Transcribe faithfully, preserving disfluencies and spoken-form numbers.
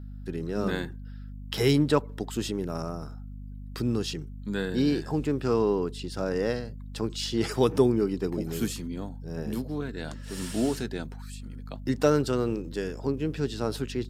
드리면 네. 개인적 복수심이나 분노심이 네. 홍준표 지사의 정치 원동력이 되고 복수심이요? 있는 복수심이요? 네. 누구에 대한 무엇에 대한 복수심입니까? 일단은 저는 이제 홍준표 지사는 솔직히